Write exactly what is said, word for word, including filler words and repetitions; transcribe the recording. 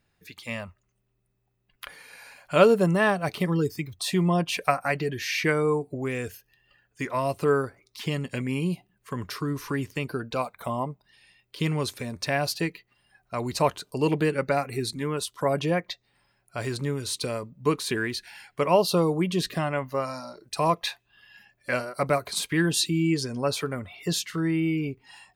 if you can. Other than that, I can't really think of too much. I, I did a show with the author Ken Ami from true free thinker dot com. Ken was fantastic. Uh, we talked a little bit about his newest project, uh, his newest uh, book series, but also we just kind of uh, talked uh, about conspiracies and lesser known history